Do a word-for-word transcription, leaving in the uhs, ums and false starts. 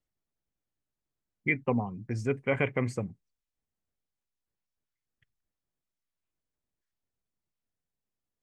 اكيد طبعا، بالذات في اخر كام سنه.